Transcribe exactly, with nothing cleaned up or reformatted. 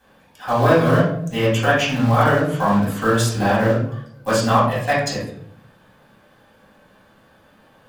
However, the attraction water from the first ladder was not effective.